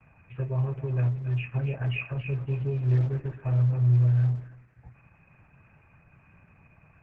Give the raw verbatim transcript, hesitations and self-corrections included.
اشتباهات و لغزش‌های اشخاص دیگری لذت فراوان می‌برند.